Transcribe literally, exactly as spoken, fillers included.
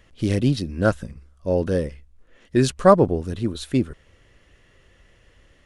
He had eaten nothing all day. It is probable that he was feverish.